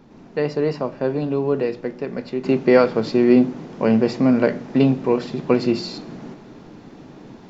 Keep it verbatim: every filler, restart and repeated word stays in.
there is A risk of having lower than expected maturity payouts for savings or investment like linked policies